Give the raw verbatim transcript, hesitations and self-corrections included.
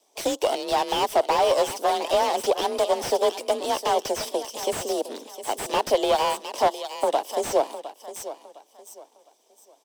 Krieg in Myanmar vorbei ist, wollen er und die anderen zurück in ihr altes friedliches Leben, als Mathelehrer, Koch oder Friseur.